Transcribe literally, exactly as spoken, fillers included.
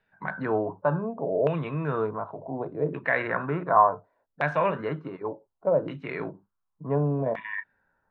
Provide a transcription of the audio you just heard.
Mặc dù tính của những người mà phục vụ vị với chua cay thì ông biết rồi, đa số là dễ chịu, rất là dễ chịu, nhưng mà